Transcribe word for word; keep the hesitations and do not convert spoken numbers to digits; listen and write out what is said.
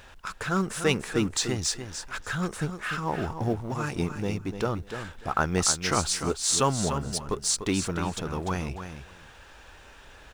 I can't think who 'tis, I can't think how or why it may be done, but I mistrust that someone has put Stephen out of the way.